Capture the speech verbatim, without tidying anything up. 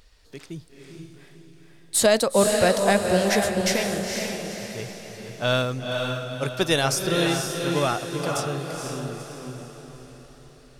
Pěkný. Co je to OrgPad a jak pomůže v učení? Okay. Um, OrgPad je nástroj, webová aplikace, kterou